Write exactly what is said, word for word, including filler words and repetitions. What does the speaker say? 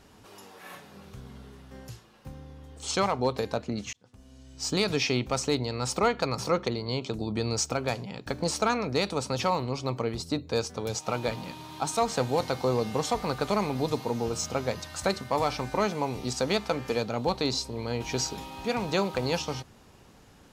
Все работает отлично. Следующая и последняя настройка – настройка линейки глубины строгания. Как ни странно, для этого сначала нужно провести тестовое строгание. Остался вот такой вот брусок, на котором я буду пробовать строгать. Кстати, по вашим просьбам и советам перед работой снимаю часы. Первым делом, конечно же,